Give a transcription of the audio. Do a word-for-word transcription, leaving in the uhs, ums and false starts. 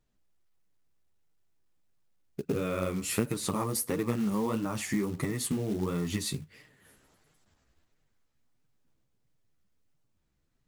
آه، مش فاكر الصراحة، بس تقريبا هو اللي عاش فيهم كان اسمه آه، جيسي.